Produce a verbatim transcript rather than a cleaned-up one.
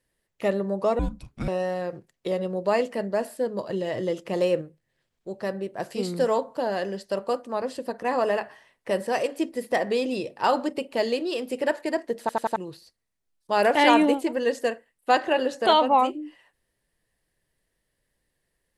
كان لمجرد طب. آه، يعني موبايل كان بس م- ل- للكلام. وكان بيبقى فيه امم. اشتراك، آه، الاشتراكات معرفش فاكراها ولا لا. كان سواء انتي بتستقبلي او بتتكلمي انتي كده بكده بتدفعي فلوس. معرفش ايوه عديتي بالاشتراك، فاكرة الاشتراكات دي؟ طبعا.